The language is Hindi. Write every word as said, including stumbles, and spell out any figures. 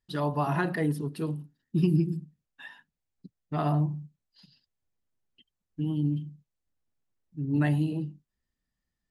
जाओ बाहर का ही सोचो। हाँ। हम्म, नहीं।